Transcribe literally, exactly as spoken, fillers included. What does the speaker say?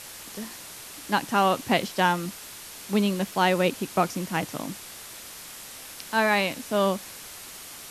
Noctowl Petchdam winning the flyweight kickboxing title. All right, so